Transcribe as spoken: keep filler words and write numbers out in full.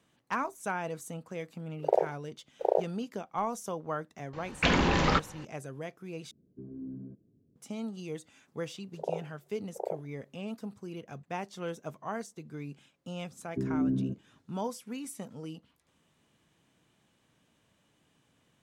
Outside of Sinclair Community College, Yamika also worked at Wright State University as a recreation ten years, where she began her fitness career and completed a Bachelor's of Arts degree in psychology. Most recently,